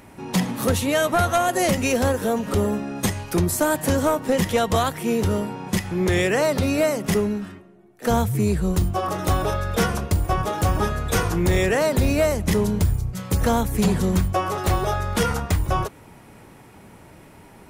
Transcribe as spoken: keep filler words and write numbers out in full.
खुशियाँ भगा देंगी हर गम को, तुम साथ हो फिर क्या बाकी हो, मेरे लिए तुम काफी हो, मेरे लिए तुम काफी हो।